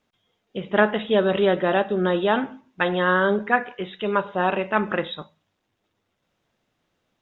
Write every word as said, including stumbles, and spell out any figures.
Estrategia berriak garatu nahian, baina hankak eskema zaharretan preso.